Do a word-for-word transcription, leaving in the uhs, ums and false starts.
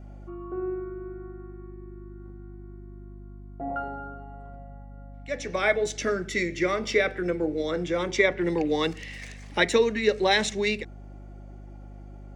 Get your Bibles, turn to John chapter number one. John chapter number one. I told you last week